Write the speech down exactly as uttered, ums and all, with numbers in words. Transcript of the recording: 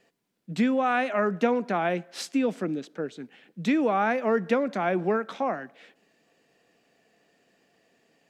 Do I or don't I steal from this person? Do I or don't I work hard?